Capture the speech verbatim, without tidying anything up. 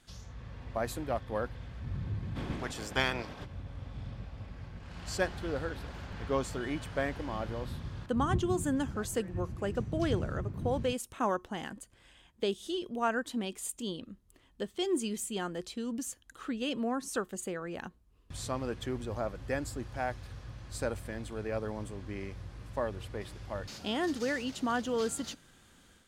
by some ductwork, which is then sent through the HRSG. It goes through each bank of modules. The modules in the HRSG work like a boiler of a coal-based power plant. They heat water to make steam. The fins you see on the tubes create more surface area. Some of the tubes will have a densely packed set of fins where the other ones will be farther spaced apart. And where each module is situated.